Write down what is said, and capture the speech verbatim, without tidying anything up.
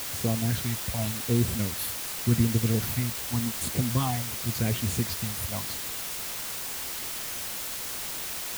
So I'm actually playing eighth notes with the individual feet. When it's combined, it's actually sixteenth notes.